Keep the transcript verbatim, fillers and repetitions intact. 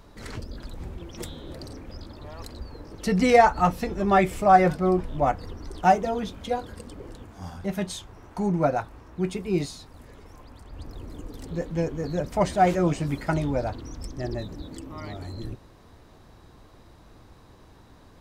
Today, I think they might fly about, what, eight hours, Jack? If it's good weather, which it is. The, the, the, the first eight hours will be canny weather. Then they,